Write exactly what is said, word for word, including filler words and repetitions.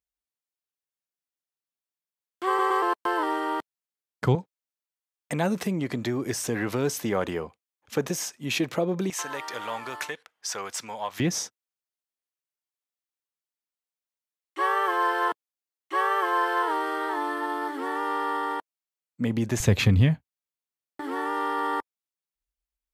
Cool. Another thing you can do is to reverse the audio. For this, you should probably select a longer clip so it's more obvious. Maybe this section here.